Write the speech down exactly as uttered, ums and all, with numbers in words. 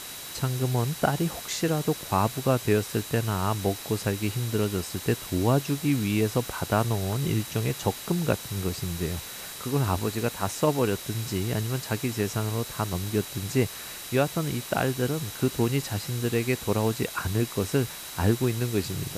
창금은 딸이 혹시라도 과부가 되었을 때나 먹고 살기 힘들어졌을 때 도와주기 위해서 받아놓은 일종의 적금 같은 것인데요. 그걸 아버지가 다 써버렸든지 아니면 자기 재산으로 다 넘겼든지 여하튼 이 딸들은 그 돈이 자신들에게 돌아오지 않을 것을 알고 있는 것입니다.